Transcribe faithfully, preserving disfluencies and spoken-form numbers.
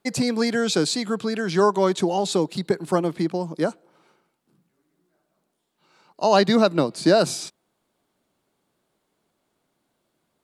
team leaders, as C group leaders, you're going to also keep it in front of people. Yeah? Oh, I do have notes, yes.